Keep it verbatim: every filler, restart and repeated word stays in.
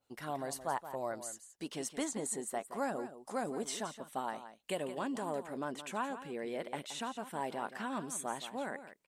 commerce platforms. Because businesses that grow, grow with Shopify. Get a one dollar per month trial period at shopify.com slash work.